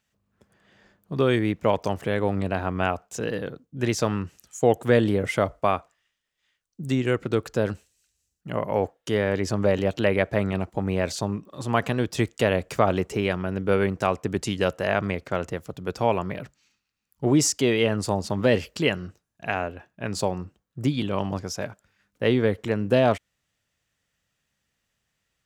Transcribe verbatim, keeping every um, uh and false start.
Och då har ju vi pratat om flera gånger det här med att eh, det är liksom folk väljer att köpa dyrare produkter ja, och eh, liksom väljer att lägga pengarna på mer som, som man kan uttrycka det kvalitet, men det behöver inte alltid betyda att det är mer kvalitet för att du betalar mer. Och whisky är en sån som verkligen är en sån deal om man ska säga. Det är ju verkligen där